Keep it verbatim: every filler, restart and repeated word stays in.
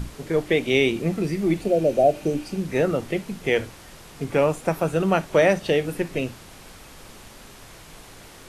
Porque eu peguei. Inclusive o Witcher é legal porque ele te engana o tempo inteiro. Então você tá fazendo uma quest, aí você pensa,